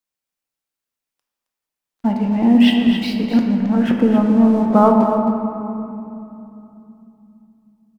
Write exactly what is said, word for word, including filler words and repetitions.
Hari benshi bashyira mu majwi bamwe mu babo